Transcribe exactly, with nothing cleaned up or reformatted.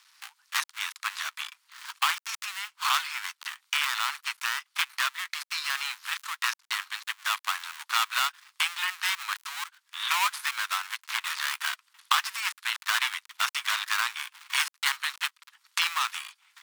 S B S Punjabi. ਆਈ ਸੀ ਸੀ ਨੇ ਹਾਲ ਹੀ ਵਿੱਚ ਇਹ ਐਲਾਨ ਕੀਤਾ ਹੈ ਕਿ ਡਬਲਿਊ ਟੀ ਸੀ ਯਾਨੀ ਵਿਸ਼ਵ ਟੈਸਟ ਚੈਂਪੀਅਨਸ਼ਿਪ ਦਾ ਫਾਈਨਲ ਮੁਕਾਬਲਾ ਇੰਗਲੈਂਡ ਦੇ ਮਸ਼ਹੂਰ ਲਾਰਡਸ ਦੇ ਮੈਦਾਨ ਵਿੱਚ ਖੇਡਿਆ ਜਾਏਗਾ। ਅੱਜ ਦੀ ਇਸ ਪੇਸ਼ਕਾਰੀ ਵਿੱਚ ਅਸੀਂ ਗੱਲ ਕਰਾਂਗੇ ਇਸ ਚੈਂਪੀਅਨਸ਼ਿਪ ਟੀਮਾਂ ਦੀ,